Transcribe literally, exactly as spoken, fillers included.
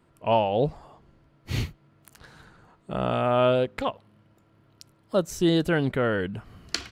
all. uh, call. Let's see a turn card.